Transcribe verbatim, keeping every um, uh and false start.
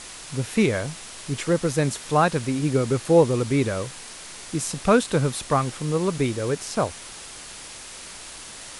The fear, which represents flight of the ego before the libido, is supposed to have sprung from the libido itself.